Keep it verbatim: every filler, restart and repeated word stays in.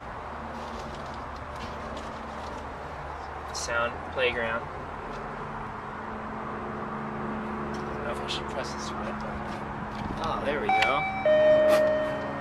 Sound playground. I don't know if I should press this right button. Oh, there we go.